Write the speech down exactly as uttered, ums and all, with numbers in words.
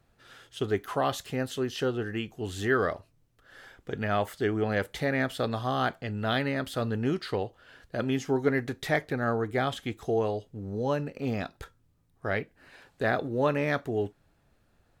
So they cross-cancel each other to equal zero. But now if they, we only have ten amps on the hot and nine amps on the neutral, that means we're going to detect in our Rogowski coil one amp, right? That one amp will